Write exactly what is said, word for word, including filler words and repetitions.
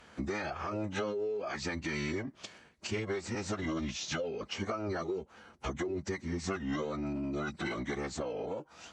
네, 항저우 아시안게임 케이비에스 해설위원이시죠. 최강야구 박용택 해설위원을 또 연결해서